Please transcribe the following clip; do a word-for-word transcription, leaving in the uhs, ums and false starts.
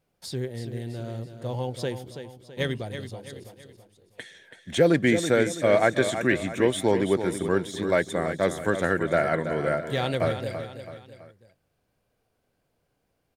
and then uh, go home safe. Everybody goes home safe. Jelly Bean says, uh, I disagree. He drove slowly with his emergency lights on. That was the first I heard of that. I don't know that. Yeah, I never heard that.